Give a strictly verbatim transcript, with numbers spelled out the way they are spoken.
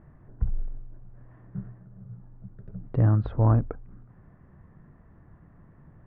down swipe,